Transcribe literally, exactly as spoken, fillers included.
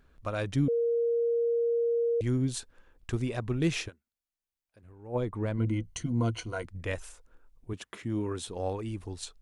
but I do use to the abolition, an heroic remedy too much like death, which cures all evils.